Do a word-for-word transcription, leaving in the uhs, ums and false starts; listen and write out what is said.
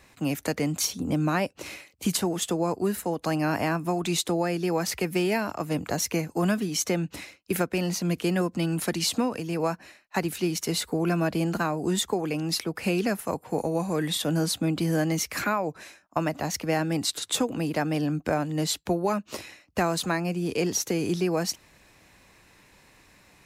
efter den tiende maj. De to store udfordringer er, hvor de store elever skal være og hvem der skal undervise dem. I forbindelse med genåbningen for de små elever har de fleste skoler måtte inddrage udskolingens lokaler for at kunne overholde sundhedsmyndighedernes krav om, at der skal være mindst to meter mellem børnenes borde. Der er også mange af de ældste elevers